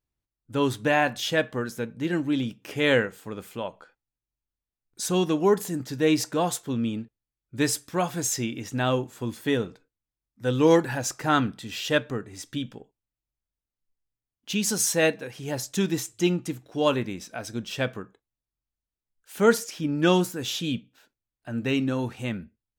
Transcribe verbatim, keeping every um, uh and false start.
those bad shepherds that didn't really care for the flock. So the words in today's gospel mean, this prophecy is now fulfilled. The Lord has come to shepherd his people. Jesus said that he has two distinctive qualities as a good shepherd. First, he knows the sheep, and they know him.